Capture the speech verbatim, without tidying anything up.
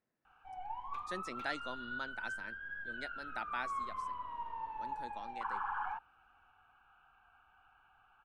將剩低嗰五蚊打散，用一蚊搭巴士入城，搵佢講嘅地。